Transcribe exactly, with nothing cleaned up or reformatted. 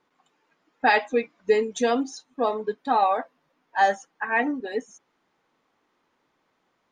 Patrick then jumps from the tower as Angus